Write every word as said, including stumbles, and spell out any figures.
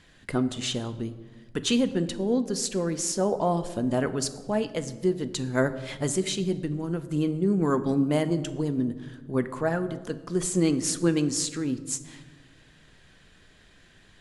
come to Shelby, but she had been told the story so often that it was quite as vivid to her as if she had been one of the innumerable men and women who had crowded the glistening, swimming streets.